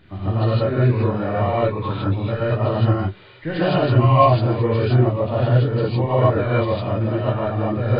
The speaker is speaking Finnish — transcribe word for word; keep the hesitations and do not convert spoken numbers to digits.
tällaisen ynturin ja vaikutuksen, kun tekee tällaisen kesäisen haastattelun, siinä kohtaa esityt sun oikein evästä, niin mitä kaikkea tekee.